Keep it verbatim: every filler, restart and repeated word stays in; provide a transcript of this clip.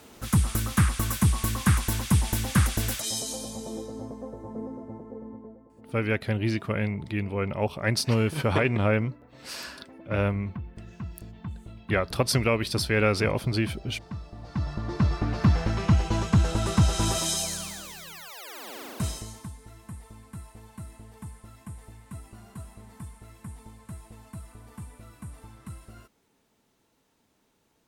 Weil wir ja kein Risiko eingehen wollen, auch eins null für Heidenheim. ähm, ja, trotzdem glaube ich, dass wir da sehr offensiv